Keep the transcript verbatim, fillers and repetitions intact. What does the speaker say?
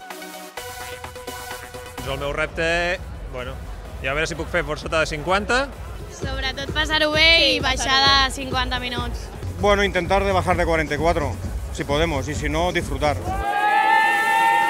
És el meu repte, bueno, i a veure si puc fer per sota de cinquanta. Sobretot passar-ho bé i baixar de cinquanta minuts. Bueno, intentar de bajar de cuarenta y cuatro, si podemos, y si no, disfrutar.